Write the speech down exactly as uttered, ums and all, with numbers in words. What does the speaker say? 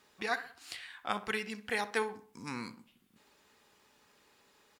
бях а, при един приятел, м-